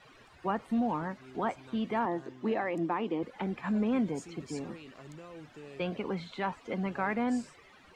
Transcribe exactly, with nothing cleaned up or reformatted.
What's more, what he does, we are invited and commanded to do. Think it was just in the garden?